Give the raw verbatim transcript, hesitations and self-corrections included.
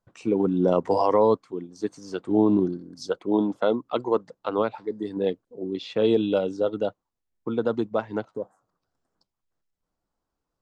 الاكل والبهارات والزيت الزيتون والزيتون، فاهم؟ اجود انواع الحاجات دي هناك، والشاي الزردة، كل ده بيتباع هناك تحفه.